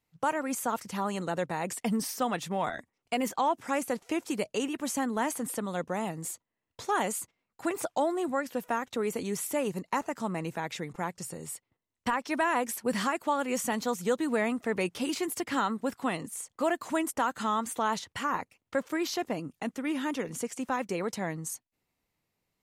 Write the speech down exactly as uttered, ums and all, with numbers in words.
buttery soft Italian leather bags, and so much more. And is all priced at fifty to eighty percent less than similar brands. Plus, Quince only works with factories that use safe and ethical manufacturing practices. Pack your bags with high-quality essentials you'll be wearing for vacations to come with Quince. Go to quince.com slash pack for free shipping and three sixty-five day returns.